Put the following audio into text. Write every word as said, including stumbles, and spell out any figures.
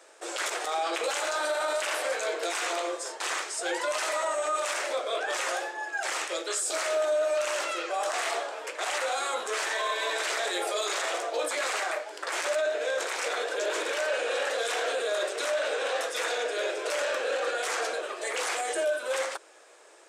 But the sun tomorrow, and I'm ready for love. All together now.